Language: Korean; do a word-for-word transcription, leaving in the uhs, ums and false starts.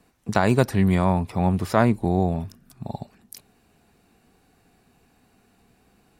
나이가 들면 경험도 쌓이고 뭐